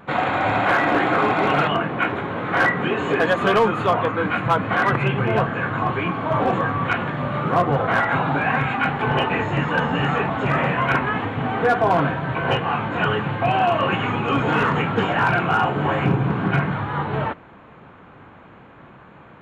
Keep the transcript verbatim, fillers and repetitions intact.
I guess they don't suck at this type of parts anymore. Copy. Over. Rubble. Come back. This is a lizard tail. Step on it. I'm telling all of you losers to get out of my way.